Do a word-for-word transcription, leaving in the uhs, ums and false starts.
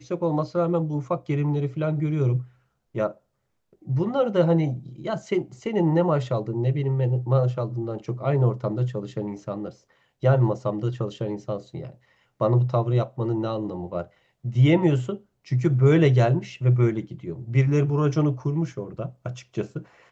yüksek olmasına rağmen bu ufak gerilimleri falan görüyorum. Ya bunları da hani ya sen, senin ne maaş aldığın ne benim me- maaş aldığımdan çok aynı ortamda çalışan insanlarız. Yani masamda çalışan insansın yani. Bana bu tavrı yapmanın ne anlamı var diyemiyorsun. Çünkü böyle gelmiş ve böyle gidiyor. Birileri bu raconu kurmuş orada açıkçası.